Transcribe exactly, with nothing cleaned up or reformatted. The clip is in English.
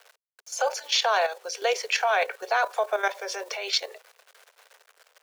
Sultan Shire was later tried without proper representation.